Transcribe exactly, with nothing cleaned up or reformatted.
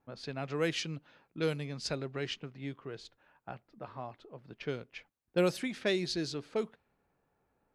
That's in adoration, learning and celebration of the Eucharist at the heart of the Church. There are three phases of folk